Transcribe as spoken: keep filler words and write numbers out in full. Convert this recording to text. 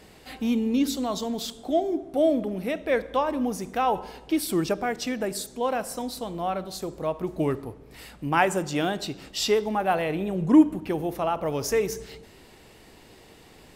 E nisso nós vamos compondo um repertório musical que surge a partir da exploração sonora do seu próprio corpo. Mais adiante, chega uma galerinha, um grupo que eu vou falar para vocês,